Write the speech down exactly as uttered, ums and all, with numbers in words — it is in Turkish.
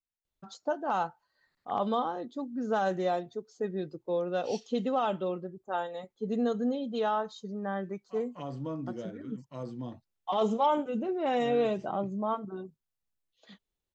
Maçta da ama çok güzeldi yani çok seviyorduk orada. O kedi vardı orada bir tane. Kedinin adı neydi ya A- Şirinler'deki? Azman'dı Hatırlıyor galiba. musun? Azman. Azman'dı değil mi? Evet, Evet. Azman'dı.